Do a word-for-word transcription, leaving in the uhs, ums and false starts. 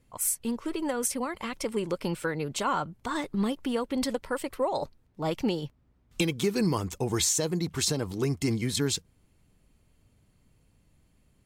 including those who aren't actively looking for a new job, but might be open to the perfect role, like me. In a given month, over seventy percent of LinkedIn users